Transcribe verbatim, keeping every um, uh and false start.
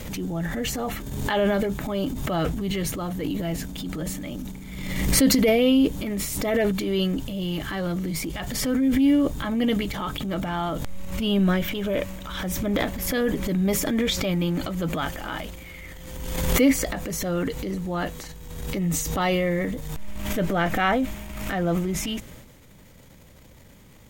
do one herself at another point, but we just love that you guys keep listening. So today, instead of doing a I Love Lucy episode review, I'm going to be talking about the My Favorite Husband episode, The Misunderstanding of the Black Eye. This episode is what inspired The Black Eye, I Love Lucy.